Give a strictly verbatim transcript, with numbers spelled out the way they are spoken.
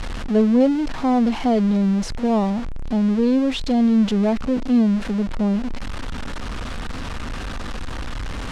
The wind had hauled ahead during the squall, and we were standing directly in for the point.